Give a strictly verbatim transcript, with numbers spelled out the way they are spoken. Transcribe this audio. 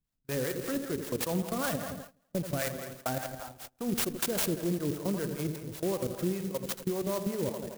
There it Frederick was on fire. And finally back, two successive Windows one hundred eighty-four the trees obscured our view of it.